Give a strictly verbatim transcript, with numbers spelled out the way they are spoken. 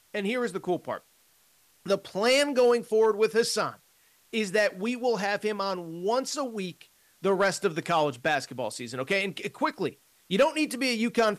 and here is the cool part. The plan going forward with Hassan is that we will have him on once a week the rest of the college basketball season, okay? And quickly, you don't need to be a UConn